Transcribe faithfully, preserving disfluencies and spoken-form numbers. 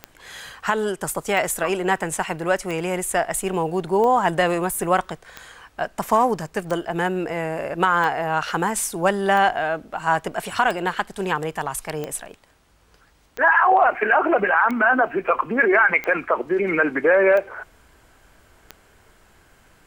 هل تستطيع إسرائيل أنها تنسحب دلوقتي وهي ليها لسه أسير موجود جوه؟ هل ده بيمثل ورقة تفاوض هتفضل أمام مع حماس، ولا هتبقى في حرج أنها حتى تنهي عمليتها العسكرية إسرائيل؟ لا، هو في الأغلب العام أنا في تقديري يعني كان تقديري من البداية